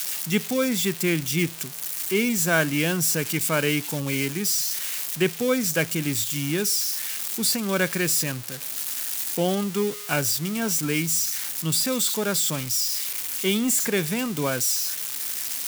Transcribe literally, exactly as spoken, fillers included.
Depois de ter dito, eis a aliança que farei com eles, depois daqueles dias, o Senhor acrescenta, pondo as minhas leis nos seus corações e inscrevendo-as